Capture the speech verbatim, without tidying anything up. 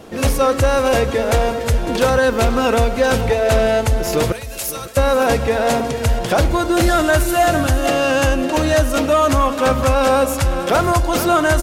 صوت بكم جاري فمرا قفكم صبري صوت بكم خلق دنيا لسر من بوی زندان و قفص غم و قصلان